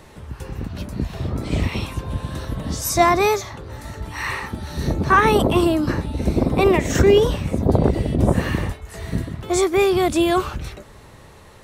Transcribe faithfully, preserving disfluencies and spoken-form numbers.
Set it. High aim in a tree is a big deal.